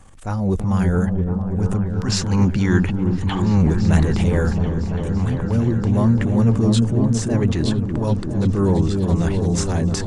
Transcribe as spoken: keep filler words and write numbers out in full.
foul with mire, with a bristling beard, and hung with matted hair. It might well belong to one of those old savages who dwelt in the burrows on the hillsides.